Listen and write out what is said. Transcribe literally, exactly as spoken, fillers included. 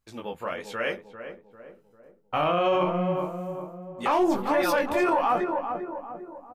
reasonable price, right? Um. Yeah, oh, yes, I do. I,